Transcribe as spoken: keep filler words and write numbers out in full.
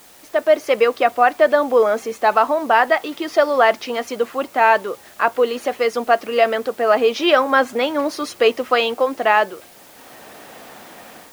O motorista percebeu que a porta da ambulância estava arrombada e que o celular tinha sido furtado. A polícia fez um patrulhamento pela região, mas nenhum suspeito foi encontrado.